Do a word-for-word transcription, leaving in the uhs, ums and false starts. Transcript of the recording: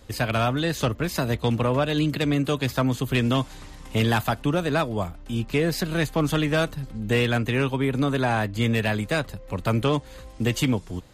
Desagradable sorpresa de comprobar el incremento que estamos sufriendo en la factura del agua y que es responsabilidad del anterior gobierno de la Generalitat, por tanto, de Ximo Puig.